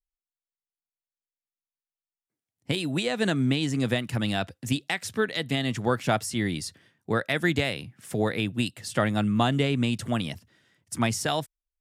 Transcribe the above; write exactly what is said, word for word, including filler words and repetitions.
Hey, we have an amazing event coming up, the Expert Advantage Workshop Series, where every day for a week, starting on Monday, May twentieth, it's myself